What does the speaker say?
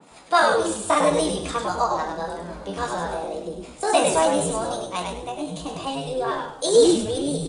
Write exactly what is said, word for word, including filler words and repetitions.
But we suddenly become an odd number because of that lady. So that's why this morning I can tell you out. If really